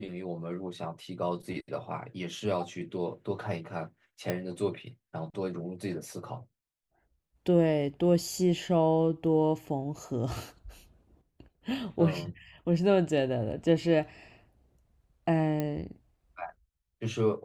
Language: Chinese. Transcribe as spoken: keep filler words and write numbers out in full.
因为我们如果想提高自己的话，也是要去多多看一看前人的作品，然后多融入自己的思考。对，多吸收，多缝合。我是嗯，我是这么觉得的，就是，嗯，就是